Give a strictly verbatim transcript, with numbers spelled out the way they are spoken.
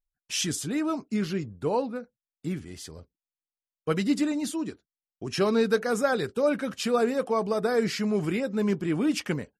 счастливым и жить долго и весело. Победителей не судят. Ученые доказали, только к человеку, обладающему вредными привычками,